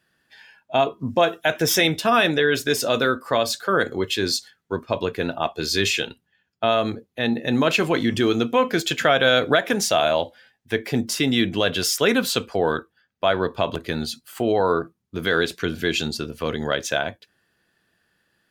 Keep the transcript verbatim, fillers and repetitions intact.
Uh, but at the same time, there is this other cross current, which is Republican opposition. Um, and, and much of what you do in the book is to try to reconcile the continued legislative support by Republicans for the various provisions of the Voting Rights Act